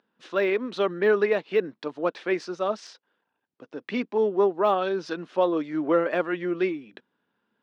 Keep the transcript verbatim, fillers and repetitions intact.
Flames are merely a hint of what faces us, but the people will rise and follow you wherever you lead.